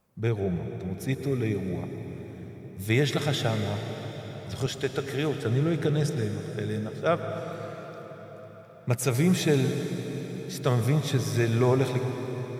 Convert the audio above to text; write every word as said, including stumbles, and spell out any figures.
ברומא, אתה מוציא איתו לאירוע, ויש לך שמה, זוכר שתי תקריות, אני לא אכנס אליהן עכשיו, מצבים של, שאתה מבין שזה לא הולך